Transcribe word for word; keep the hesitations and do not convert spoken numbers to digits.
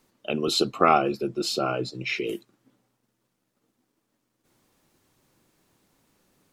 and was surprised at the size and shape.